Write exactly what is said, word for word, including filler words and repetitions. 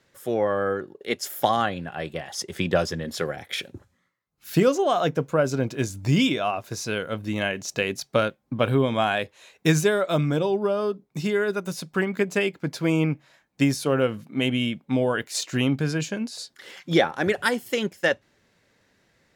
for it's fine, I guess, if he does an insurrection. Feels a lot like the president is the officer of the United States, but but who am I? Is there a middle road here that the Supreme could take between these sort of maybe more extreme positions? Yeah, I mean, I think that